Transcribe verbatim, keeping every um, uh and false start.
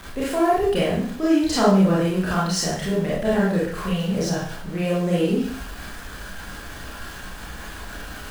Before I begin, will you tell me whether you condescend to admit that our good queen is a real lady?